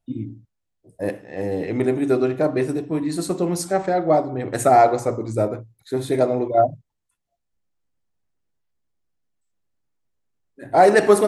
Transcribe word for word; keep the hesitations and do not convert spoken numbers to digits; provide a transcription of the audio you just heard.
E, é, é, eu me lembro que deu dor de cabeça. Depois disso, eu só tomo esse café aguado mesmo. Essa água saborizada. Se eu chegar num lugar. Aí depois,